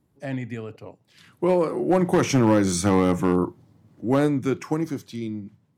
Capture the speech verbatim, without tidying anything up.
any deal at all. Well, one question arises, however. When the twenty fifteen